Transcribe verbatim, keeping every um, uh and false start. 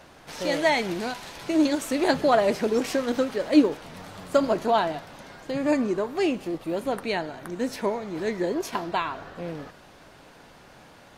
现在你说钉钉随便过来个球流失了，都觉得哎呦这么赚呀。所以说你的位置角色变了，你的球你的人强大了。嗯。